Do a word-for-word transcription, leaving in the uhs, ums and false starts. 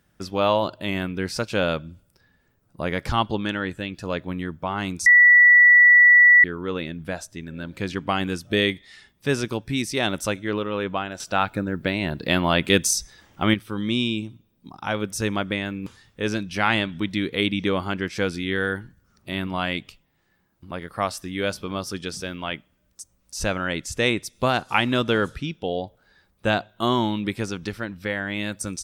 as well, and there's such a like a complimentary thing to like when you're buying, you're really investing in them because you're buying this big physical piece, yeah, and it's like you're literally buying a stock in their band, and like it's, I mean, for me, I would say my band isn't giant. We do eighty to one hundred shows a year, and like like across the U S, but mostly just in like seven or eight states. But I know there are people that own, because of different variants and